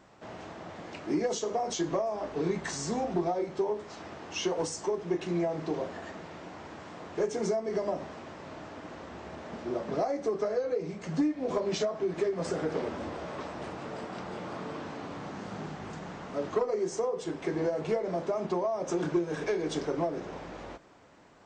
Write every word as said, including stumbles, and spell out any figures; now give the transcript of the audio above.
והיא השבת שבה ריכזו ברייתות שעוסקות בקניין תורה. בעצם זה המגמה. לברייתות האלה הקדימו חמישה פרקי מסכת עבודה. על כל היסוד של כדי להגיע למתן תורה צריך דרך ארץ שקדמה לתורה.